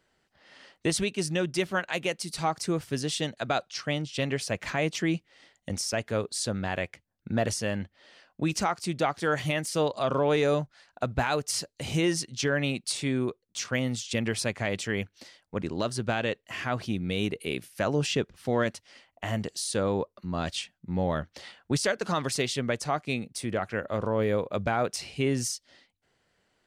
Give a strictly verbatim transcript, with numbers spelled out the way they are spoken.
This week is no different. I get to talk to a physician about transgender psychiatry and psychosomatic medicine. We talk to Doctor Hansel Arroyo about his journey to transgender psychiatry, what he loves about it, how he made a fellowship for it, and so much more. We start the conversation by talking to Doctor Arroyo about his